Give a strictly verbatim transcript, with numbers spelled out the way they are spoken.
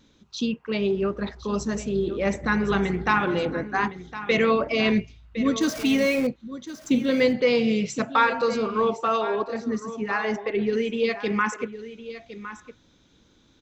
chicle y otras cosas y es tan lamentable, ¿verdad? Pero eh, muchos piden simplemente zapatos o ropa o otras necesidades, pero yo diría que más que yo diría que más que